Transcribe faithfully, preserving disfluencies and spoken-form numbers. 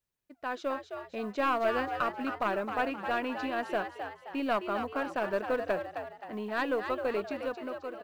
ताशो हेंच्या आवाजान आपली पारंपारीक गाणी जी आसा ती लोकां मुखार सादर करतात आनी ह्या लोककलेची जपणूक करतात.